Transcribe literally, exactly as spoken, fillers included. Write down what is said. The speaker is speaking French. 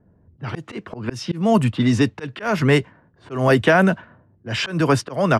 d'arrêter progressivement d'utiliser de tels cages, mais selon I C A N, la chaîne de restaurants n'a